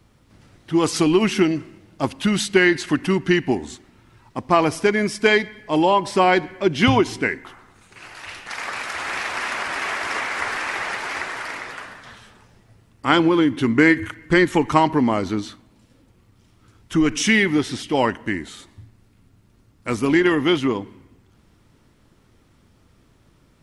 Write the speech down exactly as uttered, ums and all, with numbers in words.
to a solution of two states for two peoples, a Palestinian state alongside a Jewish state. I'm willing to make painful compromises to achieve this historic peace. As the leader of Israel,